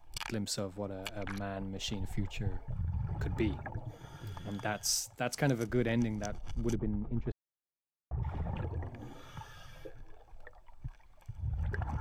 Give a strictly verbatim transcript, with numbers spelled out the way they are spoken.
glimpse of what a, a man-machine future could be. And that's that's kind of a good ending that would have been interesting.